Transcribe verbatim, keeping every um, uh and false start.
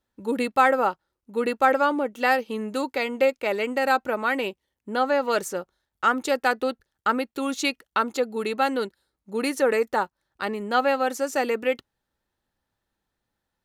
गुढी पाडवा गुढी पाडवा म्हटल्यार हिंदू केंडें कॅलेंडरा प्रमाणें नवें वर्स आमचे तातूंत आमी तुळशीक आमचे गुडी बांदून गुडी चडयता आनी नवें वर्स सेलेब्रेट